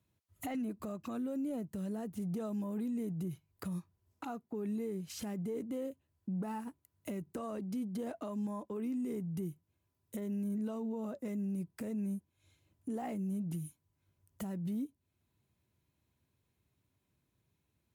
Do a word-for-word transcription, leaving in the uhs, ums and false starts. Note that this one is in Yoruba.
Ẹnì kọ̀ọ̀kan ló ní ẹ̀tọ́ láti jẹ́ ọmọ orílẹ̀-èdè kan. A kò lè ṣàdédé gba ẹ̀tọ́ jíjẹ́ ọmọ orílẹ̀-èdè ẹni lọ́wọ́ ẹnikẹ́ni láì nídìí, tàbí